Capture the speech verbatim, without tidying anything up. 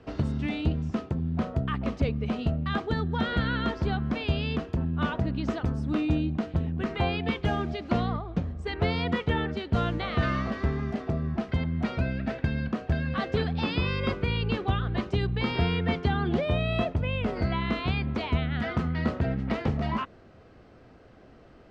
the streets. I can take the heat. I will wash your feet. I'll cook you something sweet. But maybe don't you go. Say maybe don't you go now. I'll do anything you want me to, baby. Don't leave me lying down.